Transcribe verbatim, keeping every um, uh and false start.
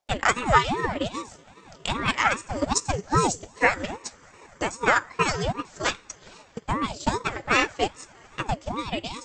in other priorities, and when asked to list and place department, does not currently reflect the racial demographics of the communities